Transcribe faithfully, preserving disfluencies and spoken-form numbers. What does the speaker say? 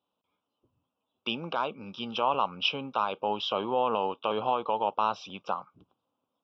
點解唔見左林村大埔水鍋路對開嗰個巴士站